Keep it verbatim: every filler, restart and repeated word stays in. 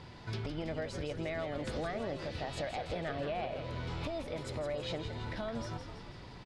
The University of Maryland's Langley professor at N I A. His inspiration comes